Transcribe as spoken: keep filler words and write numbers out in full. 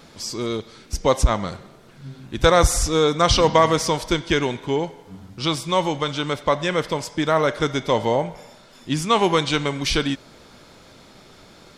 spłacamy. I teraz nasze obawy są w tym kierunku, że znowu będziemy, wpadniemy w tą spiralę kredytową i znowu będziemy musieli